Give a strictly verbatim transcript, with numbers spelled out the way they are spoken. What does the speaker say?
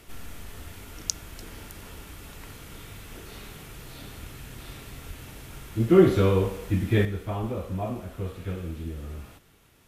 In doing so, he became the founder of modern acoustical engineering.